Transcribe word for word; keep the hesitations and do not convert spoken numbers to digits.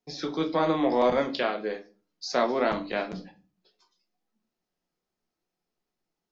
این سکوت منو مقاوم کرده، صبورم کرده.